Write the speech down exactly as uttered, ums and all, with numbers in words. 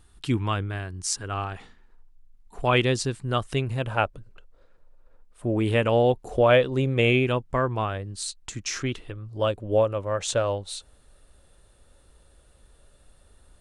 "You, my man," said I, quite as if nothing had happened, for we had all quietly made up our minds to treat him like one of ourselves.